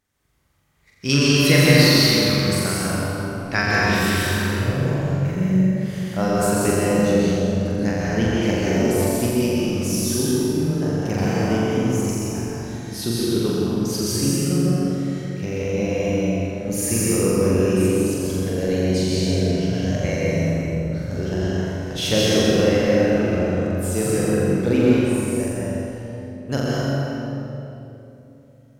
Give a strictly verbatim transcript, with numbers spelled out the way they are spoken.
Inizia adesso questa puntata di Faro anche, uhm, questa sera oggi è una puntata ricca di ospiti e subito la grande visita, subito dopo questo singolo, che è un singolo bellissimo, senza vedere ci sia il la scelta della lavorazione prima di iniziare no, no.